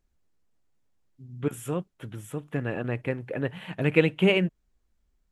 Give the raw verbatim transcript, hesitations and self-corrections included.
بالظبط بالظبط. انا انا كان انا انا كان الكائن